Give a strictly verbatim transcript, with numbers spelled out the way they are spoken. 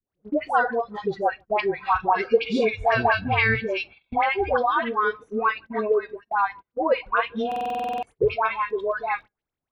This article is like everyone, like the kids, like like parenting. And I think a lot of moms want to come away with like, boy, my kids, if I have to work out